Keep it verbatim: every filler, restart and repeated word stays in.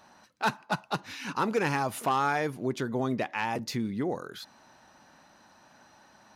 I'm going to have five, which are going to add to yours.